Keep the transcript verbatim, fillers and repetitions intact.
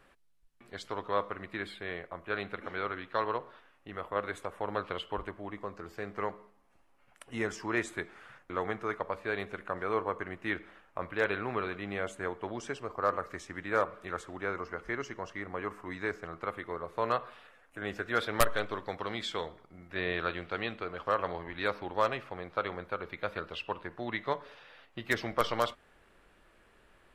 Esto lo que va a permitir es eh, ampliar el intercambiador de Vicálvaro y mejorar de esta forma el transporte público entre el centro y el sureste. El aumento de capacidad del intercambiador va a permitir ampliar el número de líneas de autobuses, mejorar la accesibilidad y la seguridad de los viajeros y conseguir mayor fluidez en el tráfico de la zona. La iniciativa se enmarca dentro del compromiso del Ayuntamiento de mejorar la movilidad urbana y fomentar y aumentar la eficacia del transporte público, y que es un paso más